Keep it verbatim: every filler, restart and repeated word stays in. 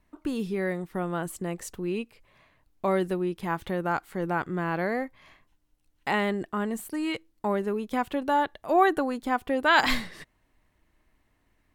be hearing from us next week or the week after that for that matter. And honestly, or the week after that, or the week after that.